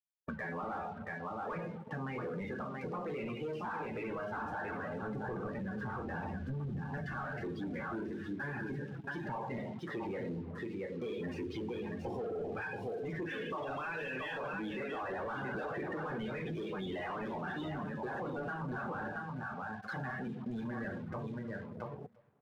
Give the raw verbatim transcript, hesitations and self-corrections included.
เหมือนกันว่าแบบเหมือนกันว่าแบบเว้ยทำไมเดี๋ยวนี้จะต้องไม่ต้องไปเรียนนิเทศศาสตร์เรียนไปเรียนภาษาศาสตร์ทำไมทุกคนก็เป็นนักข่าวได้นักข่าวนั่นคือทีมข่าวที่ท็อปเนี่ยที่คือเรียนคือเรียนเองคือคิดเองโอ้โหแบบโอ้โหนี่คือตรงมากเลยเนี่ยคนดีเรียบร้อยแล้วว่าแล้วคือทุกวันนี้ไม่มีเอกมีแล้วเนี่ยออกมาแล้วคนก็ตั้งคำถามว่าตั้งคำถามว่าคณะนี้มันยังต้องมันยังต้อง